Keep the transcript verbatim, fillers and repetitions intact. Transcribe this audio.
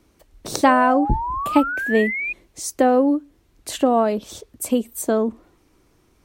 Llaw, cegddu, stow, troell, teitl.